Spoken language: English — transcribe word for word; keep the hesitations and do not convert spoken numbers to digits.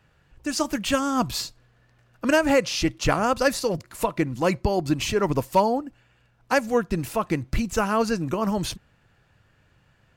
There's other jobs. I mean, I've had shit jobs. I've sold fucking light bulbs and shit over the phone. I've worked in fucking pizza houses and gone home. Sm-